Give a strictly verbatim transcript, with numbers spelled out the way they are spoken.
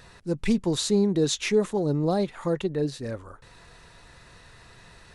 The people seemed as cheerful and light-hearted as ever.